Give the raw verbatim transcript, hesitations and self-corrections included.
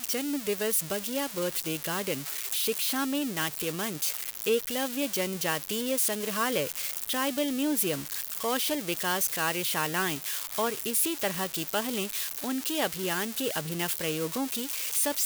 जन्म दिवस बगिया बर्थडे गार्डन, शिक्षा में नाट्य मंच, एकलव्य जनजातीय संग्रहालय, ट्राइबल म्यूजियम, कौशल विकास कार्यशालाएं और इसी तरह की पहलें उनके अभियान के अभिनव प्रयोगों की सबसे